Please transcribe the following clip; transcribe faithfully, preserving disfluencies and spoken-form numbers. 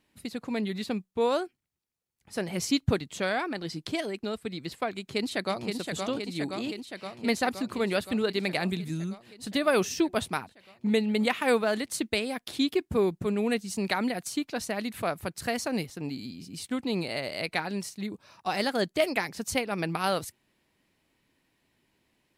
For så kunne man jo ligesom både sådan have sit på det tørre. Man risikerede ikke noget, fordi hvis folk ikke kendte jargonen, så forstod de jo ikke. Men samtidig kunne man jo også finde ud af det, man gerne ville vide. Så det var jo super smart. Men, men jeg har jo været lidt tilbage og kigge på, på nogle af de sådan gamle artikler, særligt fra, fra tresserne, sådan i, i slutningen af, af Garlands liv. Og allerede dengang, så taler man meget om